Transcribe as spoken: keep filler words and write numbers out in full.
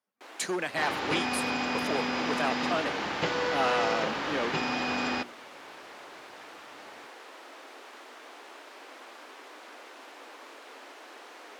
two and a half weeks before without punting. Uh, you know.